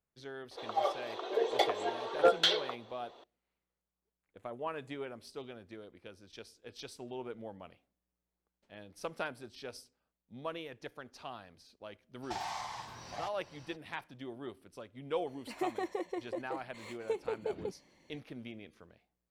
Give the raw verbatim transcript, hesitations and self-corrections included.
reserves can just say, okay, that's annoying, but if I want to do it, I'm still going to do it because it's just it's just a little bit more money. And sometimes it's just money at different times, like the roof. It's not like you didn't have to do a roof. It's like you know a roof's coming. Just now I had to do it at a time that was inconvenient for me.